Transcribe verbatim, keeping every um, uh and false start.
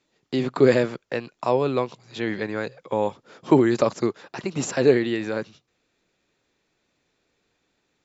If you could have an hour long conversation with anyone or who would you talk to? I think decided already this one.